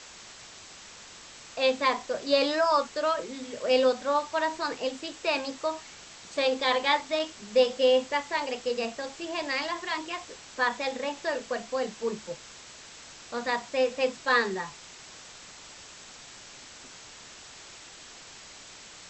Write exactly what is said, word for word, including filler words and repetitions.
Exacto. Y el otro, el otro corazón, el sistémico, se encarga de, de que esta sangre que ya está oxigenada en las branquias pase al resto del cuerpo del pulpo. O sea, se, se expanda.